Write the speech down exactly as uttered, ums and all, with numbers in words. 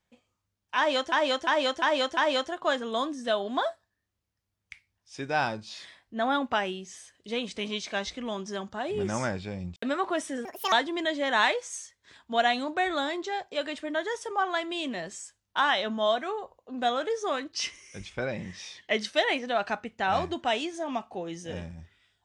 Ah, e outra, ah, e outra, ah, e outra, ah, e outra, ah, e outra coisa. Londres é uma... cidade. Não é um país. Gente, tem gente que acha que Londres é um país. Mas não é, gente. É a mesma coisa se você lá de Minas Gerais, morar em Uberlândia, e alguém te pergunta, onde você mora lá em Minas? Ah, eu moro em Belo Horizonte. É diferente. É diferente, entendeu? A capital é. do país é uma coisa. É.